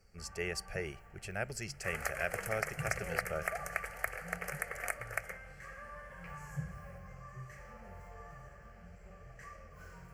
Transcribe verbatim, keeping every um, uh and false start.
D S P, which enables his team to advertise to customers both